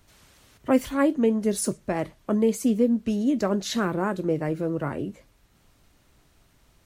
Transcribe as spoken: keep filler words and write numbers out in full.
Roedd rhaid mynd i'r swper, ond nes i ddim byd ond siarad, meddai fy ngwraig.